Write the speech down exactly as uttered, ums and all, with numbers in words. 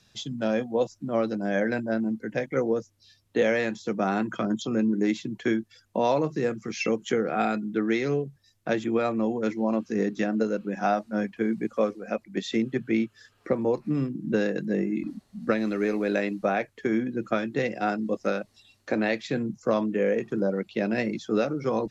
now with Northern Ireland, and in particular with Derry and Strabane Council, in relation to all of the infrastructure and the rail, as you well know, is one of the agenda that we have now too, because we have to be seen to be promoting the, the bringing the railway line back to the county, and with a connection from Derry to Letterkenny. So that is all